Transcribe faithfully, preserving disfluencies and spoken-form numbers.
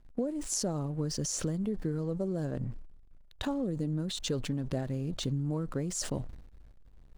What it saw was a slender girl of eleven, taller than most children of that age and more graceful.